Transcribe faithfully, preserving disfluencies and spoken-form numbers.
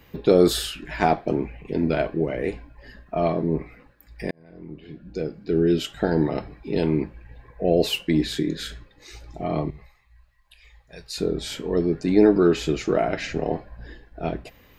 It does happen in that way, um, and that there is karma in all species. Um, it says, or that the universe is rational, uh,